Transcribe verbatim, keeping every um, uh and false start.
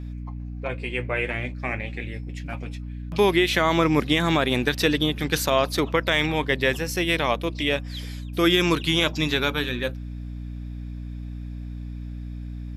ताकि ये बाहर आएँ खाने के लिए कुछ ना कुछ। हो गई शाम और मुर्गियाँ हमारी अंदर चली गई क्योंकि सात से ऊपर टाइम हो गया। जैसे जैसे ये रात होती है तो ये मुर्गियाँ अपनी जगह पे चल जाती।